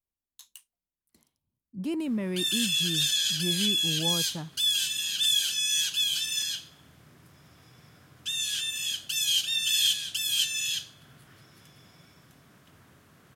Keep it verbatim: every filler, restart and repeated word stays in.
Gịnị mere i ji yiri uwe ọcha?